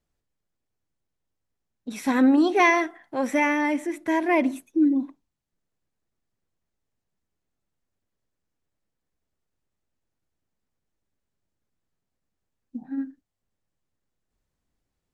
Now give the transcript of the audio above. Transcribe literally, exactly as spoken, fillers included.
Y su amiga, o sea, eso está rarísimo. Ujú.